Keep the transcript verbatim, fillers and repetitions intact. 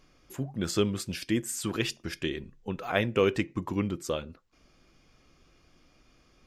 Befugnisse müssen stets zu Recht bestehen und eindeutig begründet sein.